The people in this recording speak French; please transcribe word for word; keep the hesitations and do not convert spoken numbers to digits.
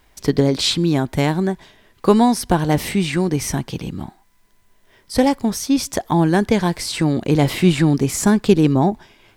de l'alchimie interne commence par la fusion des cinq éléments. Cela consiste en l'interaction et la fusion des cinq éléments